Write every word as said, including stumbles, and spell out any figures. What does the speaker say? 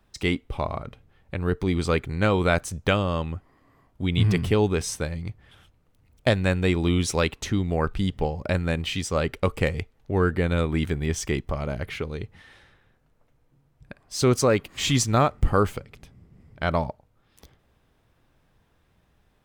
escape pod. And Ripley was like, no, that's dumb. We need mm-hmm. to kill this thing. And then they lose like two more people. And then she's like, okay, we're going to leave in the escape pod, actually. So it's like, she's not perfect at all.